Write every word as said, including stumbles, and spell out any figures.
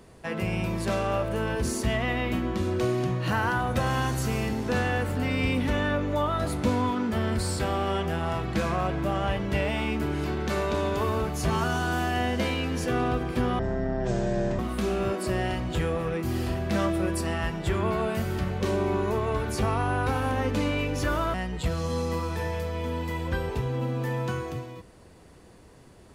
Tidings of the saint, how that in Bethlehem was born the Son of God by name. Oh, tidings of comfort and joy, comfort and joy. Oh, tidings of and joy.